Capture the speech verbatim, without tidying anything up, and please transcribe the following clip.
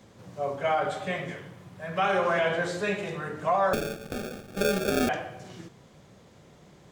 of God's kingdom. And by the way, I was just thinking regarding that